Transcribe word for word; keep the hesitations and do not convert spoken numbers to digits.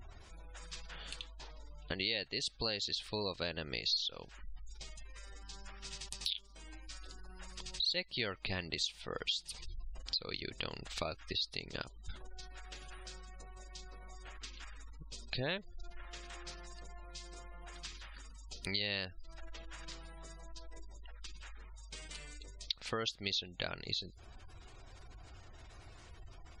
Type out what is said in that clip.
And yeah, this place is full of enemies, so... check your candies first, so you don't fuck this thing up. Okay. Yeah. First mission done, isn't...